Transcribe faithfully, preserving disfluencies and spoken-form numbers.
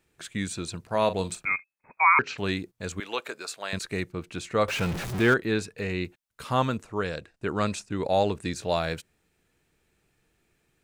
excuses and problems. Virtually, as we look at this landscape of destruction, there is a common thread that runs through all of these lives.